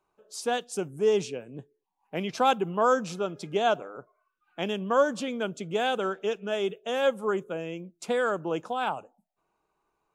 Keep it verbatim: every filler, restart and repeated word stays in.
sets of vision and you tried to merge them together, and in merging them together, it made everything terribly cloudy.